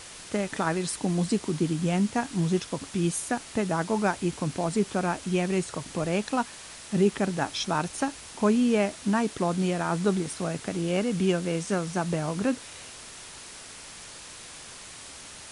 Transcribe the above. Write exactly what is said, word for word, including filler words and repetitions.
te klavirsku muziku dirigenta, muzičkog pisca, pedagoga i kompozitora jevrejskog porekla Richarda Schwarza, koji je najplodnije razdoblje svoje karijere bio vezao za Beograd